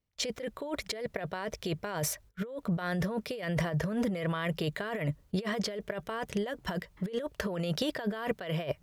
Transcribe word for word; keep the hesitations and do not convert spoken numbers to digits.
चित्रकूट जलप्रपात के पास रोक बांधों के अंधाधुंध निर्माण के कारण यह जलप्रपात लगभग विलुप्त होने की कगार पर है।